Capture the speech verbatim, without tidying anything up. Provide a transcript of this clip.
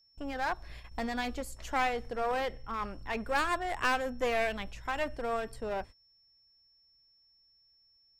it up, and then I just try to throw it. Um, I grab it out of there and I try to throw it to a